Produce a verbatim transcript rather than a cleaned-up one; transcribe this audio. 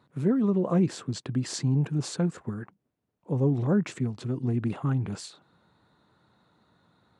Very little ice was to be seen to the southward, although large fields of it lay behind us.